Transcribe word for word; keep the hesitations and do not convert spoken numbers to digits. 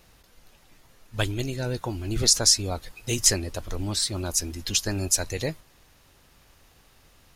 Baimenik gabeko manifestazioak deitzen eta promozionatzen dituztenentzat ere?